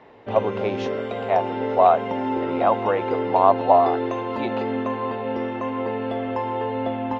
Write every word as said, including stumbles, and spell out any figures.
publication of the Catholic plot and the outbreak of mob law, he